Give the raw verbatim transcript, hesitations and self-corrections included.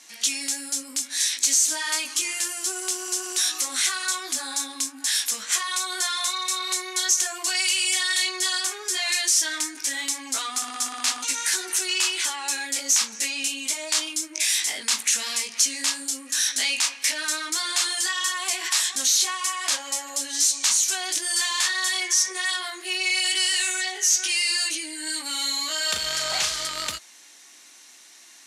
You, just like you. For how long, for how long must I wait? I know there's something wrong. Your concrete heart isn't beating, and I've tried to make it come alive. No shadows, just red lights. Now I'm here to rescue you.